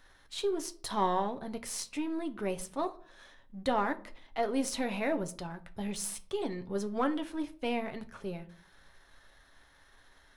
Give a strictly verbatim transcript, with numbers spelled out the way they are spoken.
She was tall and extremely graceful, dark, at least her hair was dark, but her skin was wonderfully fair and clear.